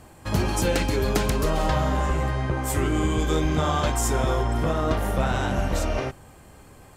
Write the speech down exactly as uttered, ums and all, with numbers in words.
Take a ride through the night so perfect.